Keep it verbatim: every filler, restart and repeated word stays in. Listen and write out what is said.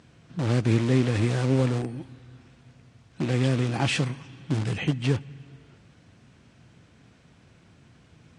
وهذه الليلة هي أول ليالي العشر من ذي الحجة،